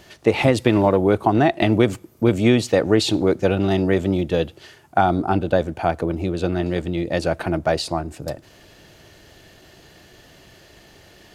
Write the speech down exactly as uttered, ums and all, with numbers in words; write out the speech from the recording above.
there has been a lot of work on that, and we've we've used that recent work that Inland Revenue did um, under David Parker when he was Inland Revenue as our kind of baseline for that.